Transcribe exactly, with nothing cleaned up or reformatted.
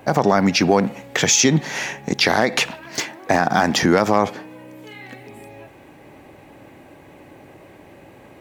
Whatever language you want, Christian, Jack, uh, and whoever